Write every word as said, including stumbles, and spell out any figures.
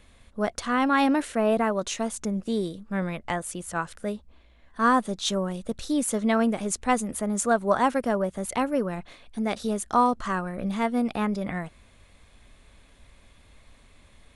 "What time I am afraid I will trust in thee," murmured Elsie softly. Ah, the joy, the peace of knowing that his presence and his love will ever go with us everywhere, and that he has all power in heaven and in earth.